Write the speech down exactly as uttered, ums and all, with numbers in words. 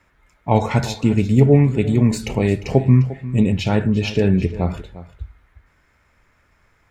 Auch hat die Regierung regierungstreue Truppen in entscheidende Stellen gebracht.